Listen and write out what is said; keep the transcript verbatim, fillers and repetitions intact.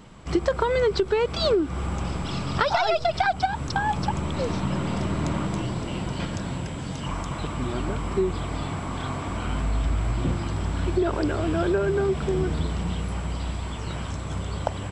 Ты tak kami nak jupetin. Ay ay ay ay ay ay ay. No no no no no.